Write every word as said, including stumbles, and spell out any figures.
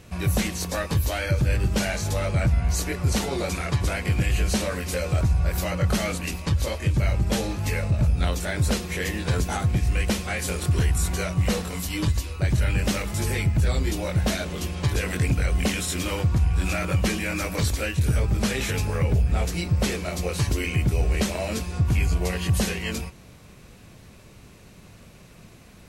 Defeat spark of fire, let it last while I spit this cola, not black and Asian storyteller. Like Father Cosby, talking about old Yeller. Now times have changed as Hockey's making license plates. Got me all confused, like turning love to hate. Tell me what happened to everything that we used to know. Did not a billion of us pledge to help the nation grow? Now peep him at what's really going on. His worship saying